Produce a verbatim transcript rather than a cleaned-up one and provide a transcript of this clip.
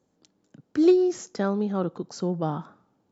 please tell me how to cook Soba